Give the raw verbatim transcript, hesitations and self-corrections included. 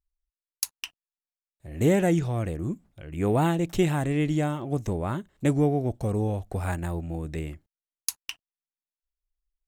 Rĩera ihoreru, riũa rĩkĩharĩrĩria gũthũa nĩguo gũgũkorwo kũhana ũmũthĩ.